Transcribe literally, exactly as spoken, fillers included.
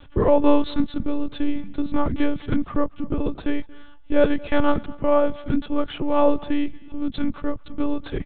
For although sensibility does not give incorruptibility, yet it cannot deprive intellectuality of its incorruptibility.